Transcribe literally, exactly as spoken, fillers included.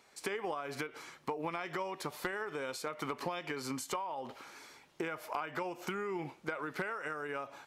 stabilized it, but when I go to fair this after the plank is installed, if I go through that repair area,